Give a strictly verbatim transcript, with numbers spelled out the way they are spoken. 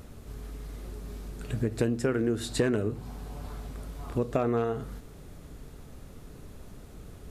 એટલે કે ચંચળ news channel પોતાના